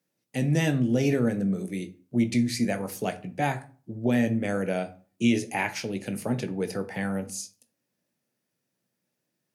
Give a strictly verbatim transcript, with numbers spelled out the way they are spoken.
And then later in the movie, we do see that reflected back when Merida is actually confronted with her parents.